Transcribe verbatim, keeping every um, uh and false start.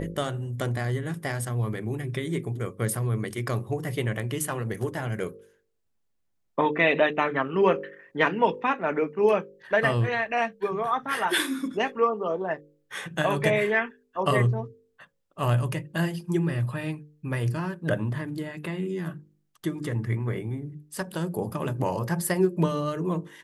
Cái tên tên tao với lớp tao, xong rồi mày muốn đăng ký gì cũng được, rồi xong rồi mày chỉ cần hú tao, khi nào đăng ký xong là mày hú tao là được. Ok, đây tao nhắn luôn, nhắn một phát là được luôn. Đây này, đây Ừ. này, đây này, vừa gõ phát là dép luôn rồi này. Ê, Ok ok. nhá, ok Ừ. số. Rồi ok. Ê, nhưng mà khoan, mày có định tham gia cái ờ, chương trình thiện nguyện sắp tới của câu lạc bộ Thắp Sáng Ước Mơ đúng không?